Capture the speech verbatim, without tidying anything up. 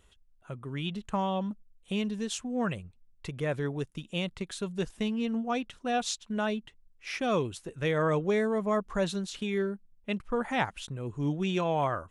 agreed Tom, and this warning, together with the antics of the thing in white last night, shows that they are aware of our presence here, and perhaps know who we are.